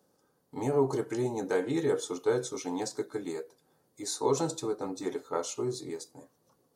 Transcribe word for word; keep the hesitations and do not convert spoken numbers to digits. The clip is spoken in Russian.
Меры укрепления доверия обсуждаются уже несколько лет, и сложности в этом деле хорошо известны.